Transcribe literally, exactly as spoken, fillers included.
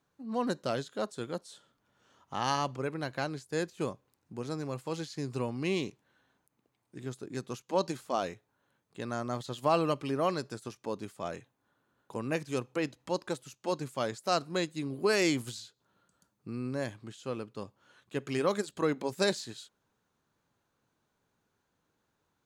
Monetize, κάτσε, κάτσε. Α, πρέπει να κάνεις τέτοιο. Μπορείς να διαμορφώσεις συνδρομή για το Spotify και να, να σας βάλω να πληρώνετε στο Spotify. Connect your paid podcast to Spotify. Start making waves. Ναι, μισό λεπτό. Και πληρώ και τις προϋποθέσεις.